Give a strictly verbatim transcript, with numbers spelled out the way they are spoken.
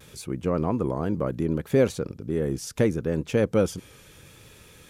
So we join on the line by Dean McPherson, the D A's K Z N chairperson.